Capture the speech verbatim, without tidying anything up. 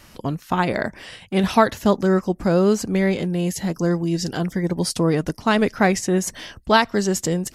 on fire. In heartfelt lyrical prose, Mary Annaïse Heglar weaves an unforgettable story of the climate crisis, Black resistance,